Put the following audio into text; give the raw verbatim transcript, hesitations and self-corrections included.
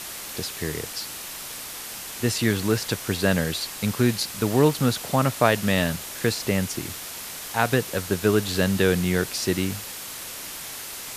periods. This year's list of presenters includes the world's most quantified man, Chris Dancy, abbot of the Village Zendo in New York City,